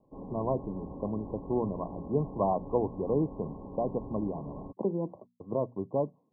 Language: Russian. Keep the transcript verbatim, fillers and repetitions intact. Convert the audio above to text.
Основательница коммуникационного агентства Go Operation Катя Смольянова. Привет. Здравствуй, Кать.